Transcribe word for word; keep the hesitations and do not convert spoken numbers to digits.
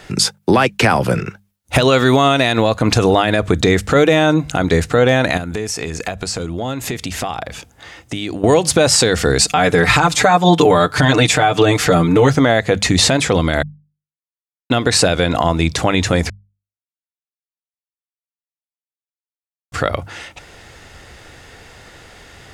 like Calvin. Hello, everyone, and welcome to The Lineup with Dave Prodan. I'm Dave Prodan, and this is episode one fifty-five. The world's best surfers either have traveled or are currently traveling from North America to Central America. Number seven on the twenty twenty-three Pro.